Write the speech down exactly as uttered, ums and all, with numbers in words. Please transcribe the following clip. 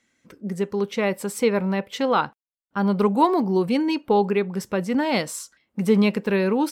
где получается северная пчела, а на другом углу винный погреб господина С, где некоторые русские